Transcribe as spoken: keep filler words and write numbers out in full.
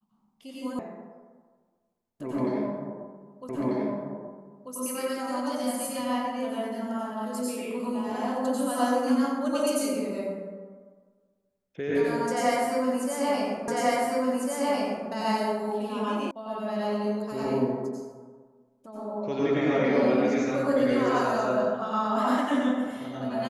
कि वो उठा उठा उसके बाद क्या हुआ, जैसे ही नारायण ने गर्दन मार के उस पेड़ को हिलाया, वो जो फल थे ना वो नीचे गिर गए। फिर तो जैसे वो नीचे आए जैसे वो नीचे आए बैल को खिलाने, और बैल ने खाए तो खुद भी कहीं आ गया होगा ना किसी खुद भी आ गया होगा। हाँ